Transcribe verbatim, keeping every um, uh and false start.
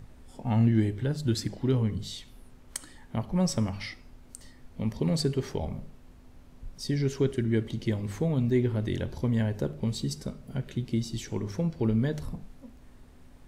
en lieu et place de ces couleurs unies. Alors comment ça marche? En prenant cette forme, si je souhaite lui appliquer en fond un dégradé, la première étape consiste à cliquer ici sur le fond pour le mettre